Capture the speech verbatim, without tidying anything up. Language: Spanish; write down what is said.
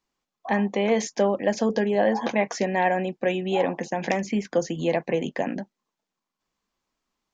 Ante esto, las autoridades reaccionaron y prohibieron que San Francisco siguiera predicando.